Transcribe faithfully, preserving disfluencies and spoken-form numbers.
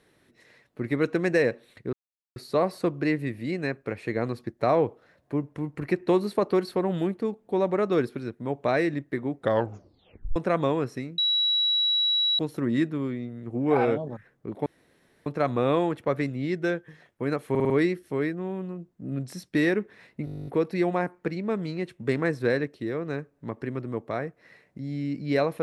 Porque, pra ter uma ideia, eu só sobrevivi, né, pra chegar no hospital, por, por- porque todos os fatores foram muito colaboradores. Por exemplo, meu pai, ele pegou o carro contramão, assim, construído em rua, Caramba. contramão, tipo, avenida, foi, na, foi, foi no, no, no desespero, enquanto ia uma prima minha, tipo, bem mais velha que eu, né, uma prima do meu pai, e, e ela